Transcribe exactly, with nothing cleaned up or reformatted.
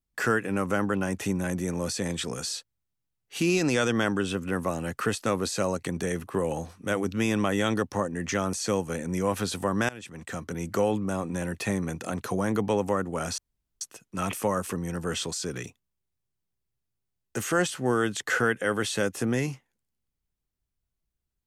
Kurt in November nineteen ninety in Los Angeles. He and the other members of Nirvana, Chris Novoselic and Dave Grohl, met with me and my younger partner, John Silva, in the office of our management company, Gold Mountain Entertainment, on Cahuenga Boulevard West, not far from Universal City. The first words Kurt ever said to me